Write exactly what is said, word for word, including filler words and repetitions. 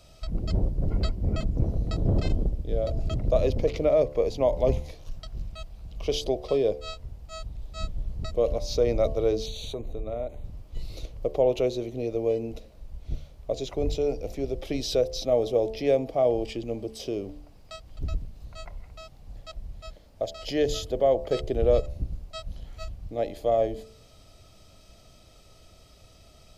Yeah, that is picking it up, but it's not like crystal clear. But that's saying that there is something there. I apologise if you can hear the wind. I'll just go into a few of the presets now as well. G M power, which is number two. That's just about picking it up. ninety-five.